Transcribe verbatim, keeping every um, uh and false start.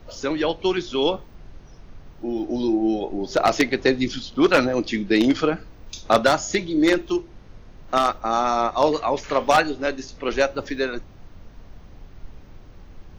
e autorizou o, o, o, a Secretaria de Infraestrutura, né, o antigo de Infra, a dar seguimento a, a, aos, aos trabalhos, né, desse projeto da federação.